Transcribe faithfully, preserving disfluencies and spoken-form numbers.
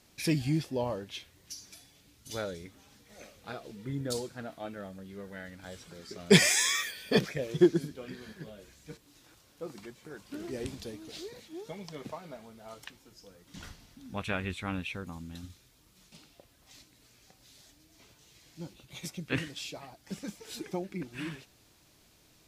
Say youth large. Welly, I, we know what kind of Under Armour you were wearing in high school, son. Okay. Don't even play. That was a good shirt, too. Yeah, you can take it. Someone's going to find that one now since it's like... Watch out, he's trying his shirt on, man. No, you guys can be in the shot. Don't be weird.